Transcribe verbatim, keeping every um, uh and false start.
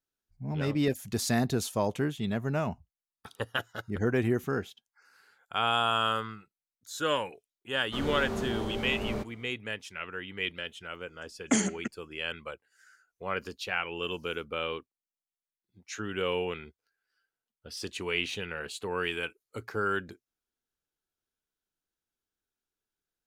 Well, no. Maybe if DeSantis falters, you never know. You heard it here first. Um. So yeah, you wanted to. We made you, we made mention of it, or you made mention of it, and I said we'll wait till the end, but wanted to chat a little bit about Trudeau and a situation or a story that occurred